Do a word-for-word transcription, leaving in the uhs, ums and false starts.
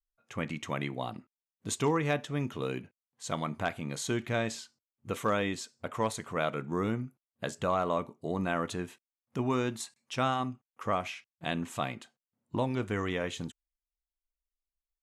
twenty twenty-one. The story had to include someone packing a suitcase, the phrase across a crowded room as dialogue or narrative, the words charm, crush, and faint. Longer variations